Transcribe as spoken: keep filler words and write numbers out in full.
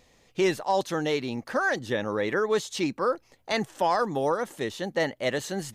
His alternating current generator was cheaper and far more efficient than Edison's